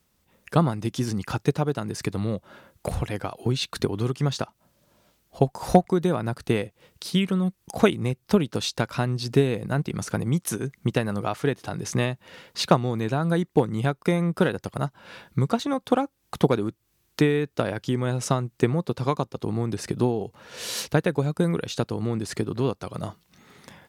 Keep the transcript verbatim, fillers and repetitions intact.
我慢できずに買って食べたんですけども、これが美味しくて驚きました。ホクホクではなくて、黄色の濃いねっとりとした感じで、なんて言いますかね、蜜みたいなのが溢れてたんですね。しかも値段がいっぽんにひゃくえんくらいだったかな。昔のトラックとかで売ってた焼き芋屋さんってもっと高かったと思うんですけど、だいたいごひゃくえんぐらいしたと思うんですけど、どうだったかな。